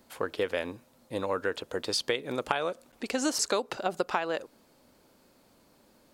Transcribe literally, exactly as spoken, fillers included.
forgiven in order to participate in the pilot? Because the scope of the pilot